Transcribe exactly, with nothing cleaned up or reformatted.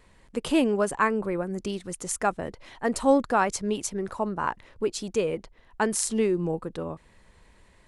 The king was angry when the deed was discovered and told Guy to meet him in combat, which he did, and slew Morgador.